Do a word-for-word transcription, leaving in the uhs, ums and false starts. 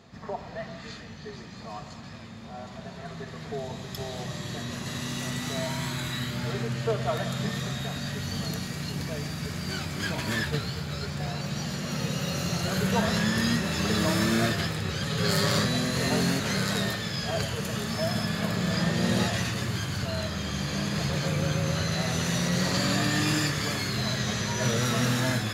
crop next in two weeks' time, um, and then we have a bit of a pause before and, uh, there is a certain direction for the chance to do it. It's not good. So we've got a pretty long way to